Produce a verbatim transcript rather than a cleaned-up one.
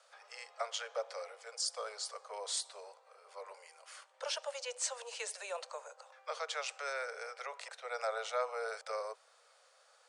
i Andrzej Batory, więc to jest około stu woluminów. Proszę powiedzieć, co w nich jest wyjątkowego? No chociażby druki, które należały do